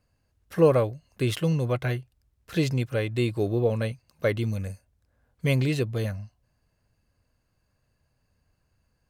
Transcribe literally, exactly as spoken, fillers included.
फ्ल'रआव दैस्लुं नुबाथाय फ्रिजनिफ्राय दै गबोबावनाय बायदि मोनो, मेंग्लिजोब्बाय आं।